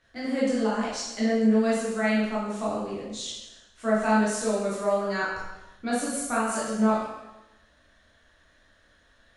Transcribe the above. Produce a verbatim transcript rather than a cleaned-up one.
in her delight and in the noise of rain upon the foliage, for a thunderstorm was rolling up. Missus Sparsit did not